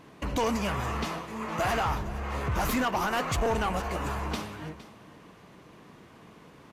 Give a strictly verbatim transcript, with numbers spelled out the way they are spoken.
दो नियम है। पहला, हसीना बहाना छोड़ना मत करना।